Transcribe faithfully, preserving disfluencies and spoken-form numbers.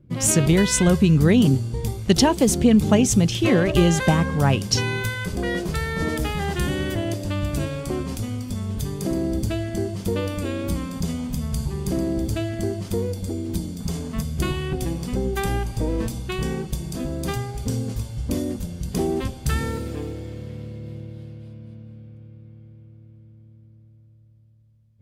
Severe sloping green. The toughest pin placement here is back right.